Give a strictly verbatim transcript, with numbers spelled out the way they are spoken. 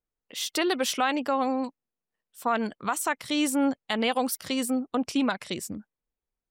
stille Beschleunigung von Wasserkrisen, Ernährungskrisen und Klimakrisen.